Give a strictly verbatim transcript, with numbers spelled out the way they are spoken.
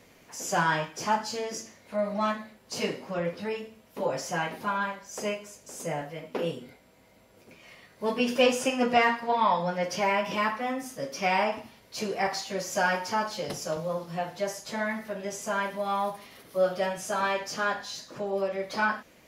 Side touches for one, two, quarter three, four, side five, six, seven, eight. We'll be facing the back wall. When the tag happens, the tag, two extra side touches. So we'll have just turned from this side wall. We'll have done side touch, quarter touch,